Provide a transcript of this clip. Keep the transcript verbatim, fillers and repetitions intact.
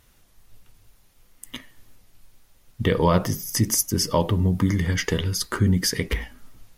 Der Ort ist Sitz des Automobilherstellers Koenigsegg.